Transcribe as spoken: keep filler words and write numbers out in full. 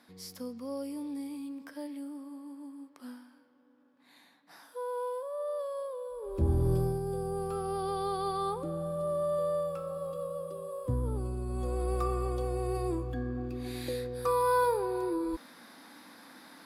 з тобою, ненька люба.